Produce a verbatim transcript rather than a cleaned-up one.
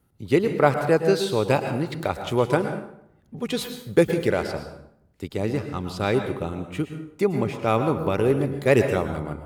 ییٚلہ پرٛیتھ ریتہٕ سودا اننٕچ کتھ چھےٚ وۄتھان، بہٕ چھس بے فکر آسان تکیاز ہمسایہ دکان چھ تم مشراونہٕ ورٲے مےٚ گرِ ترٛاوناوان۔